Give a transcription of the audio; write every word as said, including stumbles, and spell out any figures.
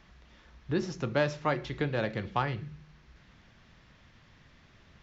this is the best Fried Chicken that I can find